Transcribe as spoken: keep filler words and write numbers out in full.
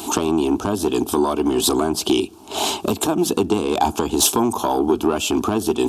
Ukrainian President Volodymyr Zelensky. It comes a day after his phone call with Russian President